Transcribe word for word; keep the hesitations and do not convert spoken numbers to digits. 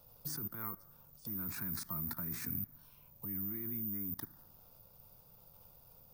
It's about xenotransplantation. We really need to